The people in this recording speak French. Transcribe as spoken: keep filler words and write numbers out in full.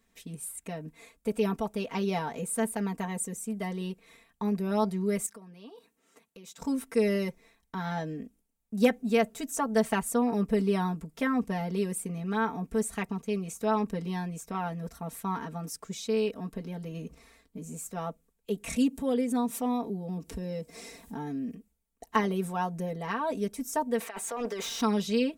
puis comme t'étais emporté ailleurs. Et ça, ça m'intéresse aussi d'aller en dehors d'où est-ce qu'on est. Et je trouve que euh, y a, y a toutes sortes de façons. On peut lire un bouquin, on peut aller au cinéma, on peut se raconter une histoire, on peut lire une histoire à notre enfant avant de se coucher, on peut lire les, les histoires écrites pour les enfants, ou on peut euh, aller voir de l'art. Il y a toutes sortes de façons de changer